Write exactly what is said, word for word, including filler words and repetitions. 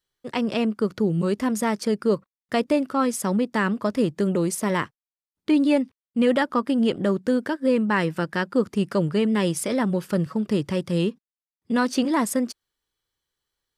Anh em cược thủ mới tham gia chơi cược, cái tên Coin sáu mươi tám có thể tương đối xa lạ. Tuy nhiên, nếu đã có kinh nghiệm đầu tư các game bài và cá cược thì cổng game này sẽ là một phần không thể thay thế. Nó chính là sân